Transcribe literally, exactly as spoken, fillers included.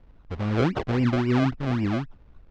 If I won't claim the room for you,